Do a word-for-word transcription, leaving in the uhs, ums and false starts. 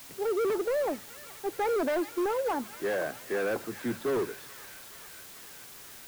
Well, you look there. I tell you, there's no one. Yeah, yeah, that's what you told us.